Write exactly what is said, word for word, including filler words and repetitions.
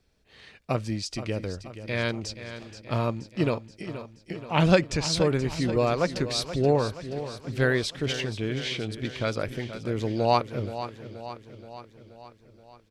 of these together. Of these together. And, and um, you know, you know, I like to sort of, if you will, I like to explore various Christian traditions because I think that there's a lot of